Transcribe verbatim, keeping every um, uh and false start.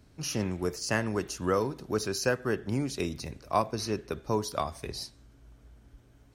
The junction with Sandwich Road was a separate newsagent opposite the post office.